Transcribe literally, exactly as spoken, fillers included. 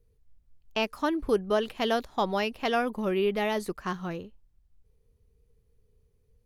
এখন ফুটবল খেলত সময় খেলৰ ঘড়ীৰ দ্বাৰা জোখা হয়।